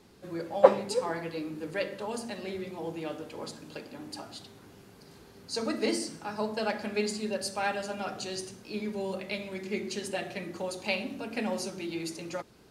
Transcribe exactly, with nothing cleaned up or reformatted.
We're only targeting the red doors and leaving all the other doors completely untouched. So with this, I hope that I convinced you that spiders are not just evil, angry creatures that can cause pain, but can also be used in drug